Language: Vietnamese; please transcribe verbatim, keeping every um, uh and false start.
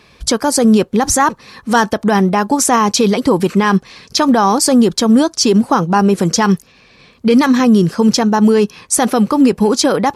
cho các doanh nghiệp lắp ráp và tập đoàn đa quốc gia trên lãnh thổ Việt Nam, trong đó doanh nghiệp trong nước chiếm khoảng ba mươi phần trăm. Đến năm hai nghìn không trăm ba mươi, sản phẩm công nghiệp hỗ trợ đáp